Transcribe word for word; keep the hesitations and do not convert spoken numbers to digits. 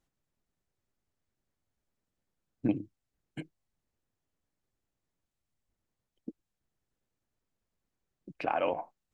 Mm. Claro.